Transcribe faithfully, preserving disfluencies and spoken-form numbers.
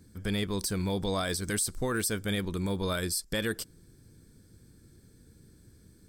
have been able to mobilize, or their supporters have been able to mobilize better